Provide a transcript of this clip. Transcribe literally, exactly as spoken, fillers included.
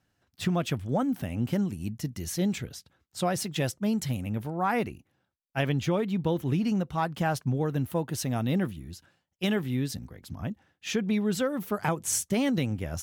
Too much of one thing can lead to disinterest, so I suggest maintaining a variety. I've enjoyed you both leading the podcast more than focusing on interviews. Interviews, in Greg's mind, should be reserved for outstanding guests